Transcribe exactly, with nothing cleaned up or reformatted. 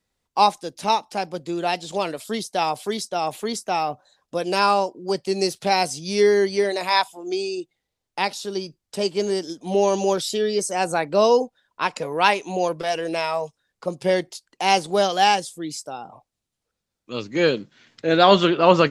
off the top type of dude. I just wanted to freestyle, freestyle, freestyle. But now within this past year, year and a half of me actually taking it more and more serious as I go, I can write more better now compared to, as well as freestyle. That's good. And that was that was like